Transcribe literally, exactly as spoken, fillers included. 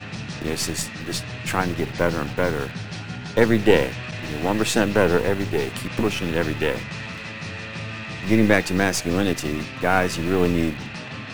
You know, it's just, just trying to get better and better every day. You know, one percent better every day. Keep pushing it every day. Getting back to masculinity, guys, you really need